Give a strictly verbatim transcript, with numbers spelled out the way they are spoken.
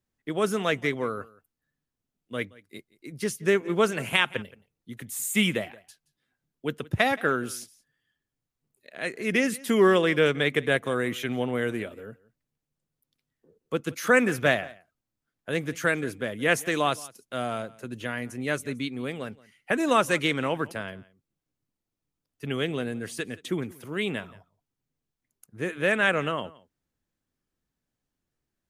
It wasn't like they were like it, it just they, it wasn't happening. You could see that. With the Packers, it is too early to make a declaration one way or the other. But the trend is bad. I think the trend is bad. Yes, they lost uh, to the Giants, and yes, they beat New England. Had they lost that game in overtime to New England, and they're sitting at two and three now, th- then I don't know.